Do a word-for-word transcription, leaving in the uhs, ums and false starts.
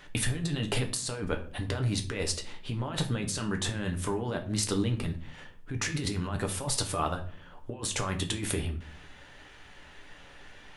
If Herndon had kept sober and done his best, he might have made some return for all that Mister Lincoln, who treated him like a foster father, was trying to do for him.